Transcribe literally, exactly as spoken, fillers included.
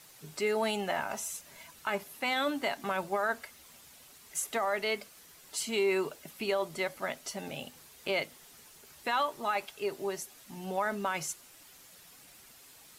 doing this, I found that my work started to feel different to me. It felt like it was more my